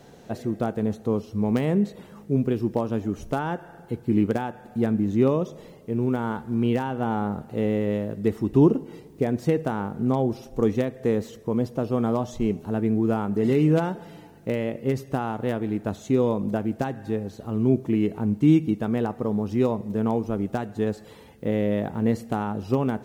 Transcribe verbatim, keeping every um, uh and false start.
la ciutat en estos moments, un pressupost ajustat, equilibrat i ambiciós, en una mirada eh, de futur que enceta nous projectes com esta zona d'oci a l'Avinguda de Lleida, eh, esta rehabilitació d'habitatges al nucli antic i també la promoció de nous habitatges eh, en esta zona